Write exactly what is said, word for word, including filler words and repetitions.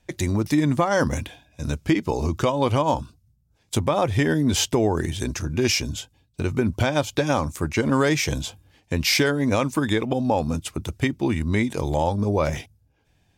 connecting with the environment and the people who call it home. It's about hearing the stories and traditions that have been passed down for generations and sharing unforgettable moments with the people you meet along the way.